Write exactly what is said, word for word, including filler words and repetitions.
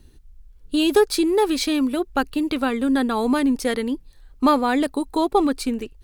ఏదో చిన్న విషయంలో పక్కింటివాళ్ళు నన్ను అవమానించారని మా వాళ్లకు కోపమొచ్చింది.